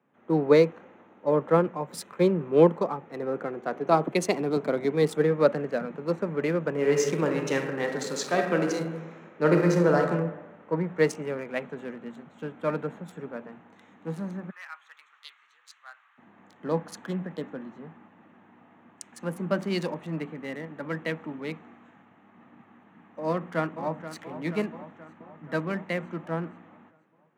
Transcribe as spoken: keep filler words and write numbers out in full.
To wake और turn off screen mode को आप एनेबल करना चाहते हैं तो आप कैसे एनेबल करोगे मैं इस वीडियो में बताने जा रहा हूँ। तो दोस्तों वीडियो में बनी रही, इसकी मान चैनल पर नया तो सब्सक्राइब कर लीजिए, नोटिफिकेशन बेल आइकन को भी प्रेस कीजिए और एक लाइक तो जरूर दीजिए। तो चलो दोस्तों शुरू करते हैं। दोस्तों सबसे पहले आप सेटिंग्स पर टैप कीजिए, उसके बाद लॉक स्क्रीन पर टैप कर लीजिए। उसके बाद सिंपल से ये जो ऑप्शन दिखाई दे रहे हैं डबल टैप टू वेक और turn off screen, you can double tap to turn